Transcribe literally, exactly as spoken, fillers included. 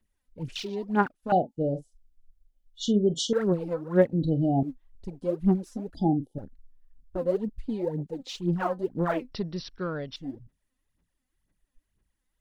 If she had not felt this, she would surely have written to him to give him some comfort, but it appeared that she held it right to discourage him.